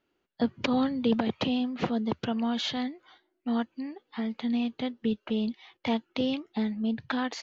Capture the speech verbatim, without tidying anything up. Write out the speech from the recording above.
Upon debuting for the promotion, Norton alternated between tag team and mid-card spots.